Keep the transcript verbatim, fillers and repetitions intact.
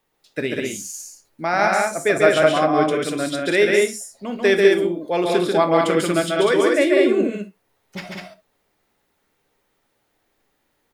três. Mas, apesar de chamar a noite alucinante três, não teve o alucinante, a noite alucinante dois e nem nenhum.